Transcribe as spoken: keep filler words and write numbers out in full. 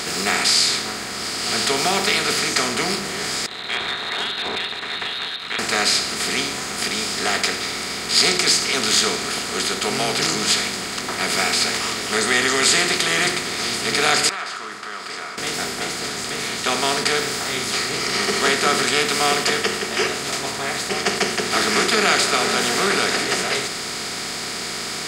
Nas. Een tomatenindustrie kan doen. Dat is vrij, vrij lekker. Zeker in de zomer, als de tomaten goed zijn en vers zijn. Maar ik weet gewoon zitten, klerik. Je krijgt zes goede punten. Dan manneke. Ik weet dat vergeten, manneke. Maar je moet er recht staan, dat is niet moeilijk.